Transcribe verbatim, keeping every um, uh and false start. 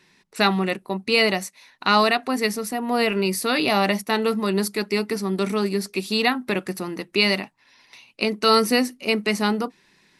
o sea, moler con piedras. Ahora pues eso se modernizó y ahora están los molinos que yo te digo que son dos rodillos que giran, pero que son de piedra. Entonces, empezando